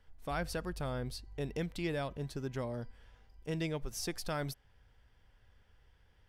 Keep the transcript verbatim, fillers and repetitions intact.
five separate times and empty it out into the jar, ending up with six times.